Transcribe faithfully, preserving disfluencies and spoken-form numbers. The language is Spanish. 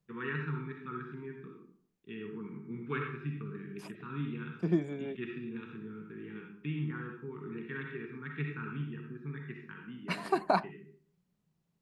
que vayas a un establecimiento, eh, bueno, un puestecito de, de quesadillas, sí, sí, sí. Y que si la señora te diga, tinga de pollo, y le quiera, quieres una quesadilla, pues una quesadilla.